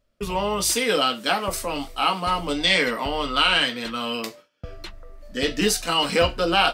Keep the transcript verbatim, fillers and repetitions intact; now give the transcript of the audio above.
on sale. I got her from Ama Manera online, and uh, that discount helped a lot.